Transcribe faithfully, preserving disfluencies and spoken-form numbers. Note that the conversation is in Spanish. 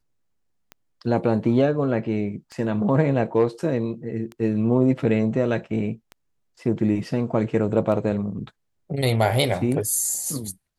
La plantilla con la que se enamora en la costa es, es- es muy diferente a la que se utiliza en cualquier otra parte del mundo. Me imagino, ¿Sí? pues Mm.